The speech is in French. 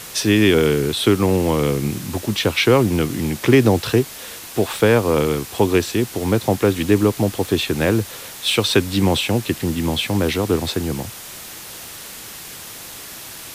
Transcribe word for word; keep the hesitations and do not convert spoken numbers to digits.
C'est, euh, selon euh, beaucoup de chercheurs, une, une clé d'entrée pour faire euh, progresser, pour mettre en place du développement professionnel sur cette dimension qui est une dimension majeure de l'enseignement.